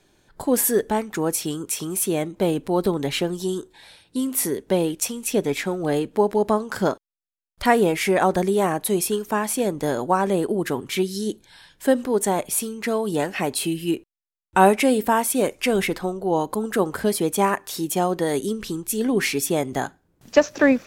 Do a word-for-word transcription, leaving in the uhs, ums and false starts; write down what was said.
酷似班卓琴琴弦被拨动的声音，因此被亲切地称为波波邦克。它也是澳大利亚最新发现的蛙类物种之一，分布在新州沿海区域。而这一发现正是通过公众科学家提交的音频记录实现的。Just through